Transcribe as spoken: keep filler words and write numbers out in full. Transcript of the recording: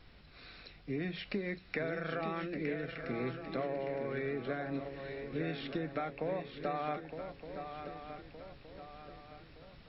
Iski kerran, iski toisen, iskipä kohta.